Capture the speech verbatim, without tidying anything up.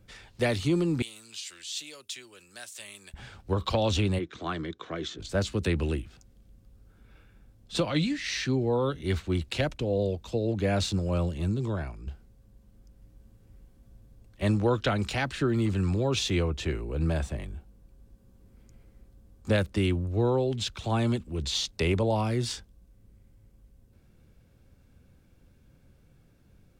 that human beings through C O two and methane were causing a climate crisis. That's what they believe. So are you sure if we kept all coal, gas, and oil in the ground and worked on capturing even more C O two and methane, that the world's climate would stabilize?